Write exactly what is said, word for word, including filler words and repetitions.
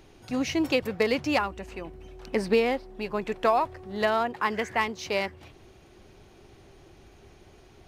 execution capability out of you is where we're going to talk, learn, understand, share